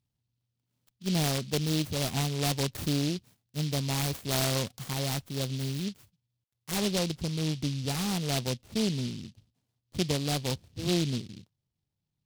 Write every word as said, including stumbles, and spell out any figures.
you know, the needs that are on level two in the Maslow hierarchy of needs, I was able to move beyond level two needs to the level three needs.